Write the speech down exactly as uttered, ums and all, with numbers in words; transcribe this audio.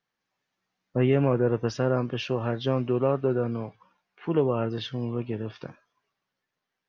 و یه مادر و پسرم به شوهرجان دلار دادن و پول با ارزشمون رو گرفتن.